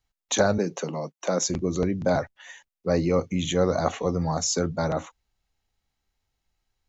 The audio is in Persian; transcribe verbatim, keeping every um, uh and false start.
جلب اطلاعات، تاثیرگذاری بر و یا ایجاد افراد موثر بر افکار